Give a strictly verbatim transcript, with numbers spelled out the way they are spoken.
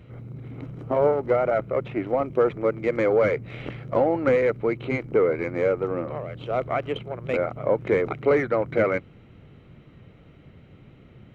Oh, God, I thought she's one person wouldn't give me away. Only if we can't do it in the other room. All right, so I, I just want to make... Yeah, okay, but please don't tell him.